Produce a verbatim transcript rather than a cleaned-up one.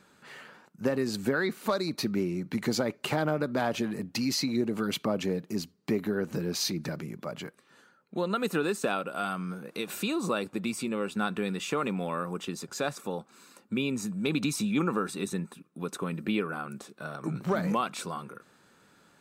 That is very funny to me because I cannot imagine a D C Universe budget is bigger than a C W budget. Well, let me throw this out. Um, it feels like the D C Universe not doing the show anymore, which is successful, means maybe D C Universe isn't what's going to be around um, right. much longer.